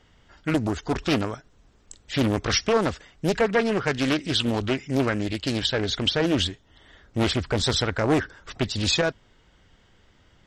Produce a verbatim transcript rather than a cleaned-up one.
Любовь Куртынова. Фильмы про шпионов никогда не выходили из моды ни в Америке, ни в Советском Союзе. Но если в конце сороковых, в пятидесятых